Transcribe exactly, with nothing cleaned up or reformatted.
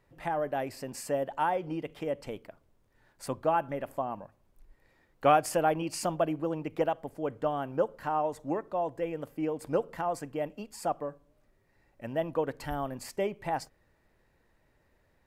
paradise and said, I need a caretaker. So God made a farmer. God said, I need somebody willing to get up before dawn, milk cows, work all day in the fields, milk cows again, eat supper, and then go to town and stay past.